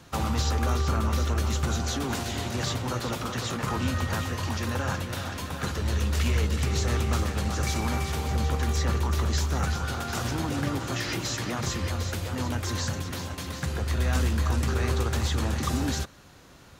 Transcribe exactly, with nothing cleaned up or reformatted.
Una messa e l'altra hanno dato le disposizioni e assicurato la protezione politica a vecchi generali per tenere in piedi di riserva l'organizzazione un potenziale colpo di Stato a giovani neofascisti, anzi neonazisti, per creare in concreto la tensione anticomunista.